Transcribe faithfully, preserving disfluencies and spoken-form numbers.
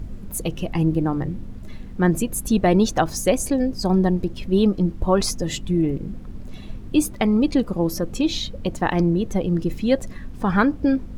Sitzecke eingenommen. Man sitzt hierbei nicht auf Sesseln, sondern bequem in Polsterstühlen. Ist ein mittelgroßer Tisch, etwa ein Meter im Geviert, vorhanden,